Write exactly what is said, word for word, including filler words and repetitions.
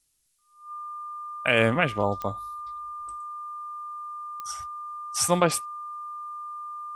É, mais vale, pá. Se não vais.